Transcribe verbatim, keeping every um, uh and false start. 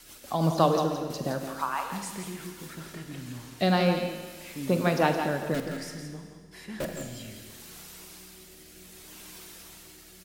almost always related to their pride. And I think my dad's character